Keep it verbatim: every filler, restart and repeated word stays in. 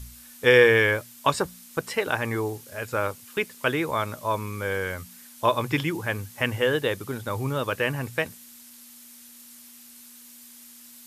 Øh, og så fortæller han jo altså frit fra leveren om, øh, om det liv, han, han havde der i begyndelsen af århundredet, hvordan han fandt